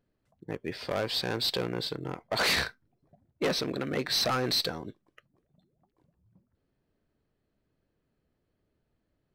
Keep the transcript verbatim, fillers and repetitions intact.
Maybe five sandstone is enough. Yes, I'm gonna make sandstone.